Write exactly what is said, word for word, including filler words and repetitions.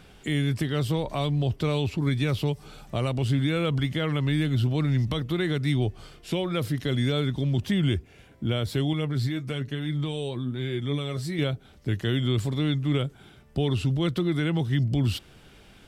en este caso han mostrado su rechazo a la posibilidad de aplicar una medida que supone un impacto negativo sobre la fiscalidad del combustible. La, según la presidenta del Cabildo, eh, Lola García, del Cabildo de Fuerteventura, por supuesto que tenemos que impulsar